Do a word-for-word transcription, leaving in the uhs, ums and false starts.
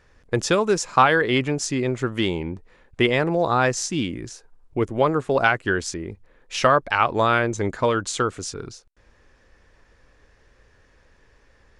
Until this higher agency intervened, the animal eye sees, with wonderful accuracy, sharp outlines and colored surfaces.